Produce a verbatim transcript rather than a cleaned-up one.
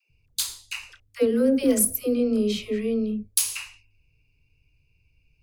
Theluthi ya sitini ni ishirini.